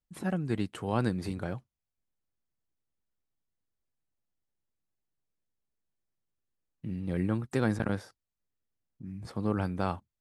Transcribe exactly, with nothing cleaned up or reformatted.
사람들이 좋아하는 음식인가요? 음, 연령대가 있는 사람에서 음, 선호를 한다.